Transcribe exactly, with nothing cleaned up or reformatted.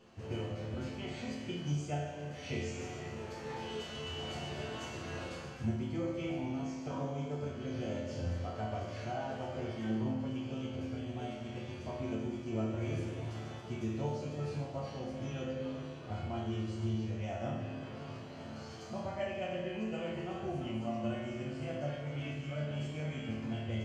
шесть пятьдесят шесть. На пятерке у нас тройка приближается. Пока большая по-прежнему группа, никто не предпринимает никаких попыток уйти в отрыв. Кибитов, судя по всему, пошел вперед. Ахмадиев здесь же рядом. Но пока ребята бегут, давайте напомним вам, дорогие друзья, как выглядит европейский рынок на пять.